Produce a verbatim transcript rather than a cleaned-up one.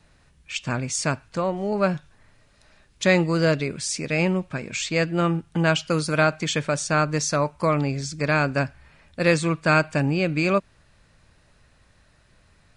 Šta li sad to muva? Čeng udari u sirenu, pa još jednom, na što uzvratiše fasade sa okolnih zgrada. Rezultata nije bilo.